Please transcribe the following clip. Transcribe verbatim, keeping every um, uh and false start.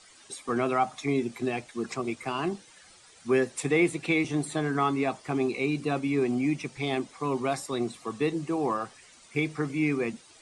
For another opportunity to connect with Tony Khan. With today's occasion centered on the upcoming A E W and New Japan Pro Wrestling's Forbidden Door pay-per-view at